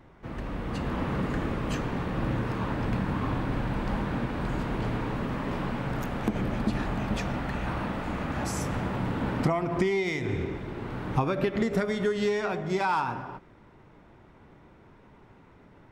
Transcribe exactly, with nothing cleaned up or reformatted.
ત્રણ તેર. હવે કેટલી થવી જોઈએ? અગિયાર.